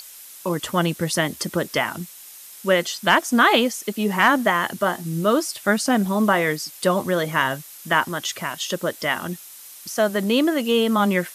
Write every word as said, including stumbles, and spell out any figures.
or twenty percent to put down, which that's nice if you have that, but most first-time homebuyers don't really have that much cash to put down. So the name of the game on your